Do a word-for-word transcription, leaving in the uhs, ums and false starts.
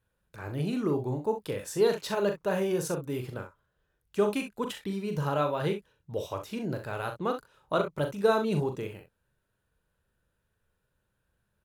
पता नहीं लोगों को कैसे अच्छा लगता है ये सब देखना, क्योंकि कुछ टीवी धारावाहिक बहुत ही नकारात्मक और प्रतिगामी होते हैं।